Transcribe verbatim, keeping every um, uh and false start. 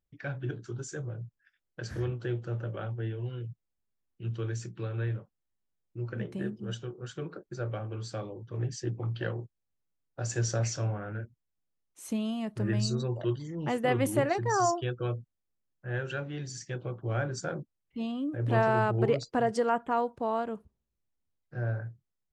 e cabelo toda semana. Mas como eu não tenho tanta barba, aí eu não, não tô nesse plano aí, não. Nunca nem teve. Entendi. Acho que, eu, acho que eu nunca fiz a barba no salão, então nem sei como que é o, a sensação lá, né? Sim, eu Mas eles também. usam todos os Mas deve ser produtos, eles legal. esquentam. A, é, eu já vi eles esquentam a toalha, sabe? Sim, Aí bota no para rosto. para dilatar o poro. É.